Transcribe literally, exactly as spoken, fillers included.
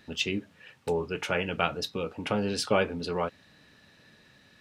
the tube or the train about this book and trying to describe him as a writer.